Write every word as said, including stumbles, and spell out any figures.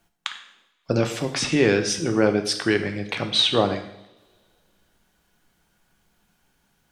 When a fox hears a rabbit screaming, it comes running.